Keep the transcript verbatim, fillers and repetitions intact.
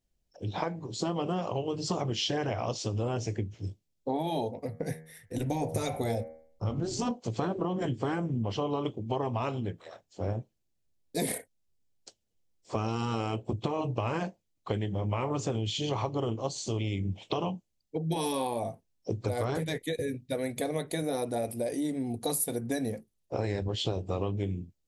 الحاج اسامه ده هو دي صاحب الشارع اصلا اللي انا ساكن فيه. اوه البابا بتاعكم يعني. آه، بالظبط فاهم، راجل فاهم ما شاء الله عليكم بره معلم يعني فاهم. فكنت اقعد معاه، كان يبقى معاه مثلا الشيشه حجر القص المحترم. اوبا. انت ده فاهم. كده كده انت من كلامك كده ده هتلاقيه مكسر الدنيا. اه يا باشا ده راجل